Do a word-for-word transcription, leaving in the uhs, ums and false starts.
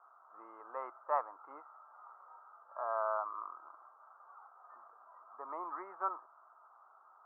the late seventies. Um, the main reason